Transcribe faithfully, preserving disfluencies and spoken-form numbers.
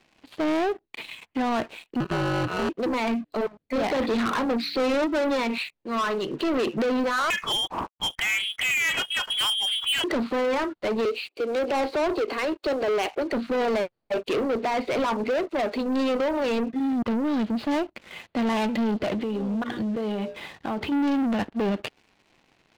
phết. Rồi ừ, nhưng mà ừ, dạ. cho chị hỏi một xíu thôi nha, ngoài những cái việc đi đó cà phê á, tại vì thì như đa số chị thấy trên Đà Lạt quán cà phê là kiểu người ta sẽ lồng ghép vào thiên nhiên, đúng không em? Ừ, đúng rồi, chính xác. Đà Lạt thì tại vì mạnh về uh, thiên nhiên, và đặc biệt